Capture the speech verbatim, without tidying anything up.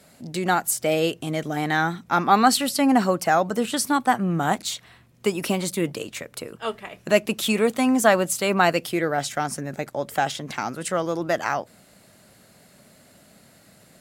do not stay in Atlanta um, unless you're staying in a hotel, but there's just not that much that you can't just do a day trip to. Okay. Like the cuter things, I would stay by the cuter restaurants in the like old-fashioned towns, which are a little bit out.